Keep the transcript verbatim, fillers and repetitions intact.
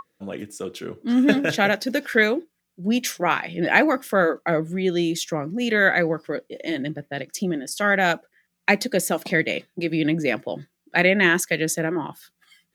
I'm like, it's so true. Mm-hmm. Shout out to the crew. We try. And I work for a really strong leader. I work for an empathetic team in a startup. I took a self-care day. I'll give you an example. I didn't ask. I just said I'm off.